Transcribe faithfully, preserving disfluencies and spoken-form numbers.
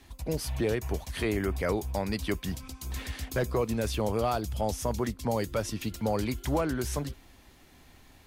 conspiré pour créer le chaos en Éthiopie. La coordination rurale prend symboliquement et pacifiquement l'étoile. Le syndicat